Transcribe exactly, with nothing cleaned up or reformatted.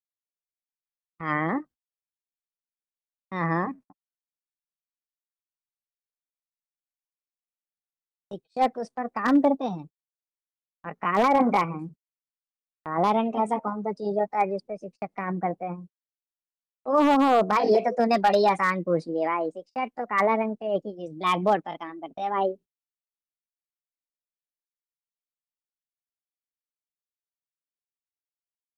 हुँ। हुँ, हुँ। शिक्षक उस पर काम करते हैं? और काला रंग का है? काला रंग का ऐसा कौन-सा चीज़ होता है जिस पे शिक्षक काम करते हैं? ओह हो हो! भाई ये तो तूने बड़ी आसान पूछ ली है भाई। शिक्षक तो काला रंग पे एक ही चीज़ ब्लैक बोर्ड पर काम करते हैं भाई।